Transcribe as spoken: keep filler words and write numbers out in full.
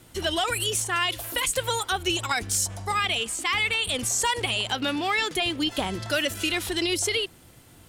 to the Lower East Side Festival of the Arts, Friday, Saturday, and Sunday of Memorial Day weekend. Go to theater for the new city